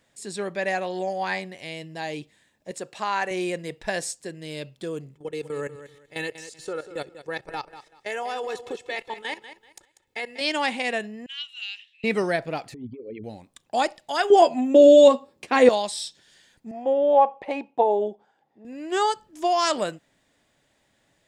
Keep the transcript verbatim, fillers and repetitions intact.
Are a bit out of line, and they it's a party, and they're pissed, and they're doing whatever, and, and it's, and it's sort of, you know, wrap it up. And I always push back on that. And then I had another... Never wrap it up till you get what you want. I, I want more chaos, more people, not violent.